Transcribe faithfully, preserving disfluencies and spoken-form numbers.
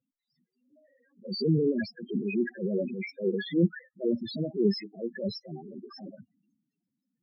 El centre de l'estat logística de la restauració de la façana principal que està arrebossada.